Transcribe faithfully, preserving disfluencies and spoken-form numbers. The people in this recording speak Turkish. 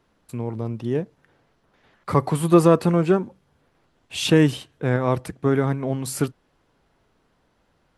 oradan diye. Kakuzu da zaten hocam şey e, artık böyle hani onun sırt